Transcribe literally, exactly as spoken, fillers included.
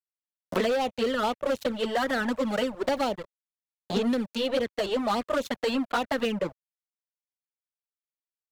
விளையாட்டில் ஆக்ரோஷம் இல்லாத அணுகுமுறை உதவாது. இன்னும் தீவிரத்தையும் ஆக்ரோஷத்தையும் காட்ட வேண்டும்.